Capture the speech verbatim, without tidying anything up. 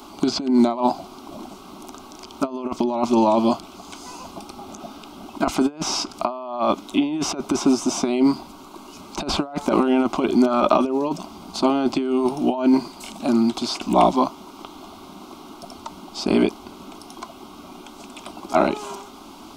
Just and that'll that'll load up a lot of the lava. Now for this, uh, you need to set this as the same tesseract that we're going to put in the other world. So I'm going to do one and just lava. Save it. Alright.